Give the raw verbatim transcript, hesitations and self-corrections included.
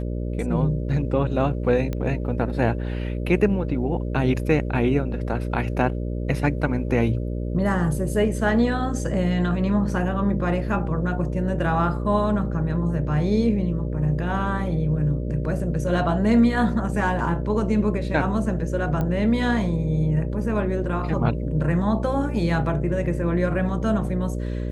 que no en todos lados puedes, puedes encontrar. O sea, ¿qué te motivó a irte ahí donde estás, a estar exactamente ahí? Mira, hace seis años eh, nos vinimos acá con mi pareja por una cuestión de trabajo, nos cambiamos de país, vinimos para acá y bueno, después empezó la pandemia, o sea, al, al poco tiempo que Ya, llegamos empezó la pandemia y después se volvió el qué trabajo mal. remoto y a partir de que se volvió remoto nos fuimos